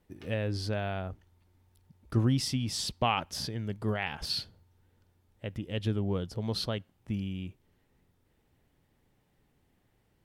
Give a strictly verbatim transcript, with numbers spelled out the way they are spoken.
as uh, greasy spots in the grass at the edge of the woods, almost like the